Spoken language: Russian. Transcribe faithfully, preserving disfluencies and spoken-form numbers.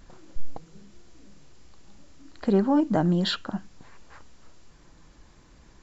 кривой домишка